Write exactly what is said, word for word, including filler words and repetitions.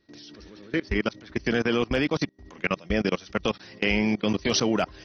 pues, pues, seguir las prescripciones de los médicos y, por qué no, también de los expertos en conducción segura.